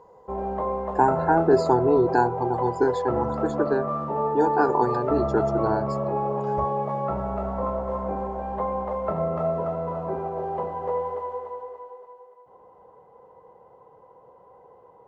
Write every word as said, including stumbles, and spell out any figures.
در هر رسانه‌ای در حال حاضر شناخته شده یا در آینده ایجاد شده است.